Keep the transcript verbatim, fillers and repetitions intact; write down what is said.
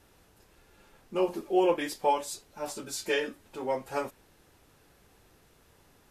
Note that all of these parts has to be scaled to one tenth.